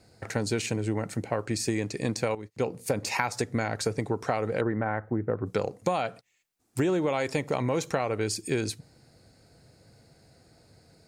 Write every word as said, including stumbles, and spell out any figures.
transition as we went from PowerPC into Intel. We've built fantastic Macs. I think we're proud of every Mac we've ever built. But really what I think I'm most proud of is, is